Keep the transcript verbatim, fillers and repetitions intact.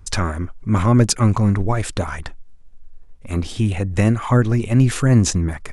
time, Muhammad's uncle and wife died, and he had then hardly any friends in Mecca.